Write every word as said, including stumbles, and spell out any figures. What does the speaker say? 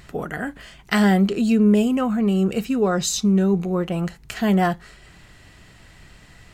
boarder, and you may know her name if you are a snowboarding kind of